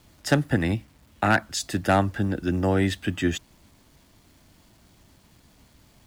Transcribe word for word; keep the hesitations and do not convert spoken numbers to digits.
Timpani acts to dampen the noise produced.